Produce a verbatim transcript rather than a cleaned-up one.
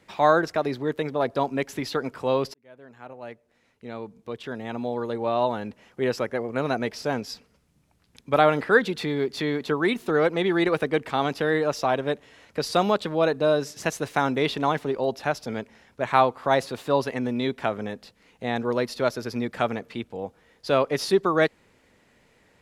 hard. It's got these weird things about like don't mix these certain clothes together and how to like, you know, butcher an animal really well. And we just like, well, none of that makes sense. But I would encourage you to to to read through it, maybe read it with a good commentary aside of it, because so much of what it does sets the foundation not only for the Old Testament, but how Christ fulfills it in the New Covenant and relates to us as his new covenant people. So it's super rich.